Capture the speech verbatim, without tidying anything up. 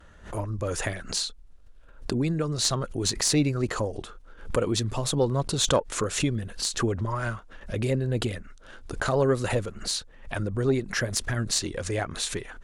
on both hands. The wind on the summit was exceedingly cold, but it was impossible not to stop for a few minutes to admire, again and again, the colour of the heavens and the brilliant transparency of the atmosphere.